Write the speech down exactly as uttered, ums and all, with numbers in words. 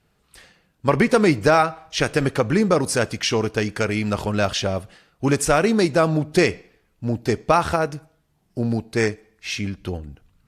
מרבית המידע שאתם מקבלים בערוצי התקשורת העיקריים נכון לעכשיו, הוא לצערי מידע מוטה, מוטה פחד ומוטה שלטון.